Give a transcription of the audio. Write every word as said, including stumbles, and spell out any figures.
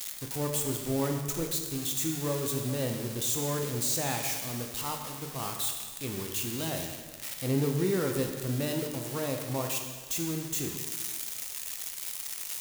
The corpse was borne twixt these two rows of men with the sword and sash on the top of the box in which he lay, and in the rear of it the men of rank marched two and two.